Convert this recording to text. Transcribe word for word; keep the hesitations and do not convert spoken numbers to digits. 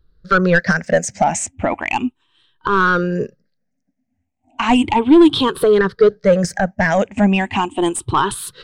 Vermeer Confidence Plus program. Um, I, I really can't say enough good things about Vermeer Confidence Plus.